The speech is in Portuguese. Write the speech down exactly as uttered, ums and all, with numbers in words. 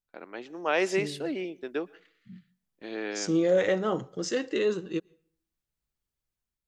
cara. Mas no mais é Sim. isso aí, entendeu? É... Sim, é, é não, com certeza. Eu...